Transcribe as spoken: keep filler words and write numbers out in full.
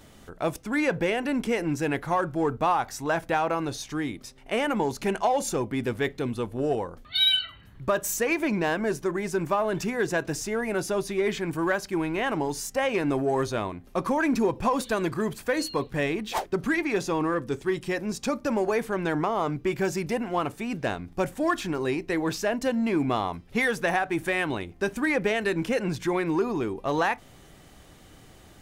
of three abandoned kittens in a cardboard box left out on the street. Animals can also be the victims of war. But saving them is the reason volunteers at the Syrian Association for Rescuing Animals stay in the war zone. According to a post on the group's Facebook page, the previous owner of the three kittens took them away from their mom because he didn't want to feed them. But fortunately, they were sent a new mom. Here's the happy family. The three abandoned kittens join Lulu, a lac-